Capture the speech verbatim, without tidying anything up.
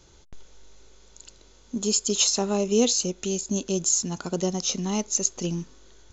десятичасовая версия песни эдисона когда начинается стрим